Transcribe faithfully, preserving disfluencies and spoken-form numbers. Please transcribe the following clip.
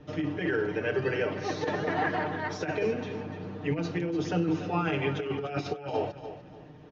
be bigger than everybody else. Second, you must be able to send them flying into a glass wall.